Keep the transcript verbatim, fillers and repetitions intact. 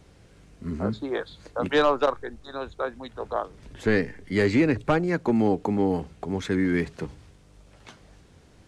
Uh-huh. Así es. También y... los argentinos están muy tocados. Sí. ¿Y allí en España cómo, cómo, cómo se vive esto?